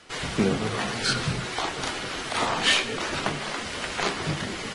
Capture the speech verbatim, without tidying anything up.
No. Oh, shit.